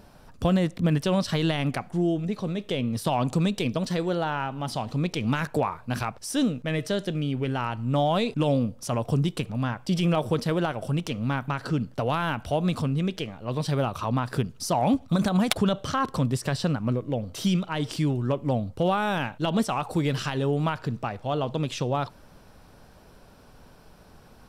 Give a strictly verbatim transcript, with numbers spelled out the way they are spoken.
เพราะในมันจะต้องใช้แรงกับรูมที่คนไม่เก่งสอนคนไม่เก่งต้องใช้เวลามาสอนคนไม่เก่งมากกว่านะครับซึ่งแมเนเจอร์จะมีเวลาน้อยลงสำหรับคนที่เก่งมากๆจริงๆเราควรใช้เวลากับคนที่เก่งมากมากขึ้นแต่ว่าเพราะมีคนที่ไม่เก่งอ่ะเราต้องใช้เวลากับเขามากขึ้นสองมันทำให้คุณภาพของ discussion อ่ะมันลดลงทีม ไอ คิว ลดลงเพราะว่าเราไม่สามารถคุยกัน high level มากขึ้นไปเพราะเราต้อง make sure ว่า